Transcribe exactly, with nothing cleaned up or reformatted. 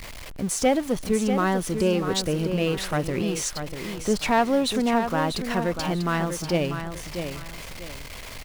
Instead of the thirty miles a day which they had made farther east, the travelers were now glad to cover ten miles a day.